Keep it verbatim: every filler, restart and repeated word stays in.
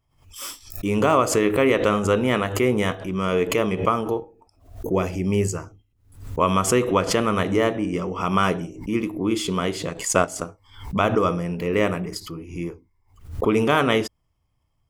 Ingawa serikali ya Tanzania na Kenya imewawekea mipango kuwahimiza Wamasai kuachana na jadi ya uhamaji ili kuishi maisha ya kisasa, bado wameendelea na desturi hiyo. Kulingana na